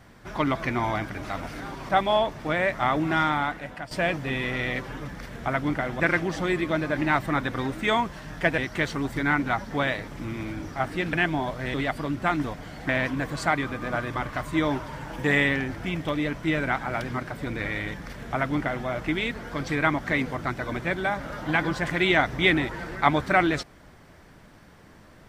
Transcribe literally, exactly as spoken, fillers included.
con los que nos enfrentamos. Estamos pues a una escasez de, a la cuenca del, de recursos hídricos en determinadas zonas de producción, que, que solucionarlas pues haciendo, tenemos eh, y afrontando eh, necesarios desde la demarcación del Tinto Diel Piedra a la demarcación de a la cuenca del Guadalquivir. Consideramos que es importante acometerla. La Consejería viene a mostrarles